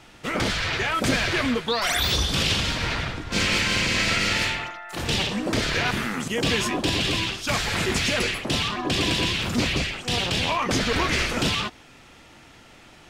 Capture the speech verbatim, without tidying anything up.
Downtown. Give him the brass. Down. Get busy. Shuffle. It's Kevin. Arms to the boogie.